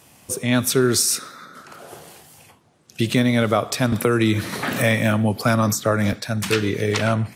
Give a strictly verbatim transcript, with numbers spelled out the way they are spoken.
Answers beginning at about ten thirty a m We'll plan on starting at ten thirty a m